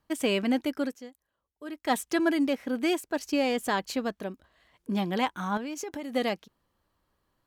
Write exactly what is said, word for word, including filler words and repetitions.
സേവനത്തെക്കുറിച്ച് ഒരു കസ്റ്റമറിൻറെ ഹൃദയസ്പർശിയായ സാക്ഷ്യപത്രം ഞങ്ങളെ ആവേശഭരിതരാക്കി.